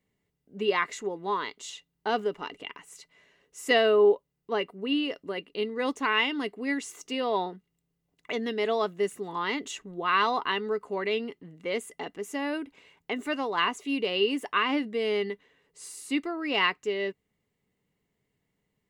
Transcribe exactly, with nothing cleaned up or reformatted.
the actual launch of the podcast. So like we, like in real time, like we're still in the middle of this launch while I'm recording this episode. And for the last few days, I have been super reactive.